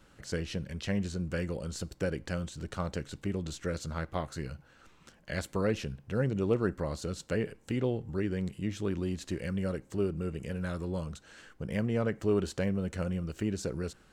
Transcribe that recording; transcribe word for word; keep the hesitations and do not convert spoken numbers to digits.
relaxation, and changes in vagal and sympathetic tones to the context of fetal distress and hypoxia. Aspiration. During the delivery process, fetal breathing usually leads to amniotic fluid moving in and out of the lungs. When amniotic fluid is stained with meconium, the fetus at risk